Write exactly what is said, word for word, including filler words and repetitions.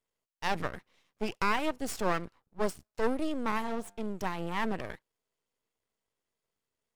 ever. The eye of the storm was thirty miles in diameter.